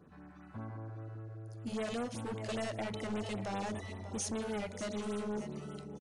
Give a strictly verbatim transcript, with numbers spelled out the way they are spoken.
yellow food colour add करने के बाद इसमें मैं ऐड कर रही हूँ